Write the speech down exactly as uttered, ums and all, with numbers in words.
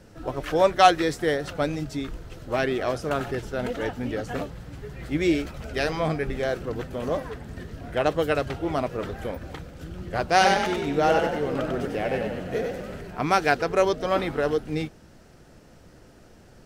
ఒక phone call చేస్తే స్పందించి వారి అవసరాలు తీర్చడానికి ప్రయత్నం చేస్తాం. ఇవి జగన్మోహన్ రెడ్డి గారి ప్రభుత్వంలో గడప గడపకు మన ప్రభుత్వం. గతానికి ఇవాళకి ఉన్నటువంటి తేడా ఏంటంటే, అమ్మ గత ప్రభుత్వంలో నీ ప్రభుత్వం నీ